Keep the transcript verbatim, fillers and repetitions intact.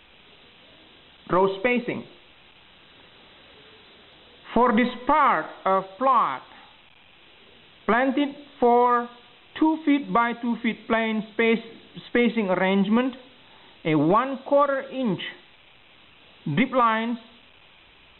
row spacing. For this part of plot, planted for two feet by two feet plane space spacing arrangement, a one quarter inch drip lines